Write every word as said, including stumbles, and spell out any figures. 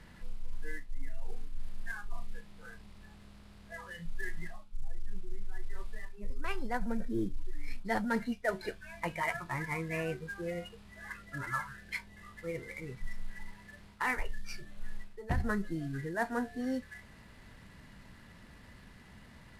Sergio, now not the first time. Well then, Sergio, I do believe I dealt that in. It's my love monkey. Love monkey's so cute. I got it for Valentine's Day this year. My mom. Wait a minute. Alright. The love monkey. The love monkey.